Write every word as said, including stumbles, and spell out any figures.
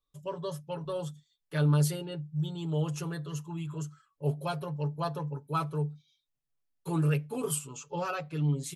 por dos por dos que almacenen mínimo ocho metros cúbicos o cuatro por cuatro por cuatro con recursos. Ojalá que el municipio